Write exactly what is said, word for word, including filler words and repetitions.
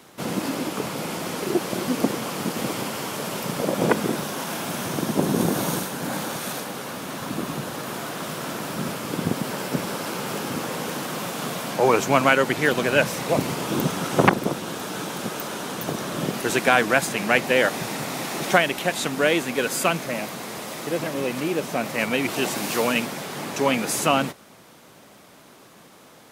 Oh, there's one right over here. Look at this. Look. There's a guy resting right there. He's trying to catch some rays and get a suntan. He doesn't really need a suntan. Maybe he's just enjoying, enjoying the sun.